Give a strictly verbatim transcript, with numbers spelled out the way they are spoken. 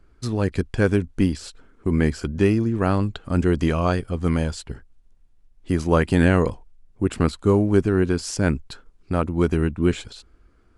is like a tethered beast who makes a daily round under the eye of the master. He is like an arrow, which must go whither it is sent, not whither it wishes.